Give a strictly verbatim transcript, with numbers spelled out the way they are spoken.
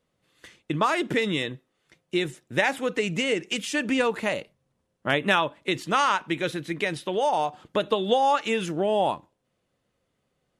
In my opinion, if that's what they did, it should be okay. Right? Now, it's not because it's against the law, but the law is wrong.